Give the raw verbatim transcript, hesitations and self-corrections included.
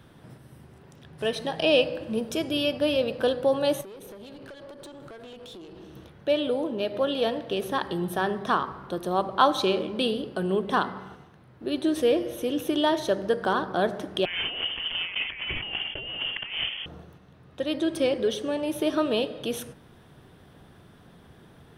प्रश्न एक, नीचे दिए गए विकल्पों में से सही विकल्प चुनकर लिखिए। पहलू, नेपोलियन कैसा इंसान था? तो जवाब आवशे डी, अनूठा। बीजू से सिलसिला शब्द का अर्थ क्या? त्रीजू छे, दुश्मनी से हमें किस